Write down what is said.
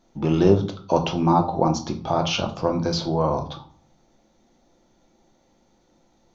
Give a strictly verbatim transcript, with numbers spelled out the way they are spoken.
believed or to mark one's departure from this world.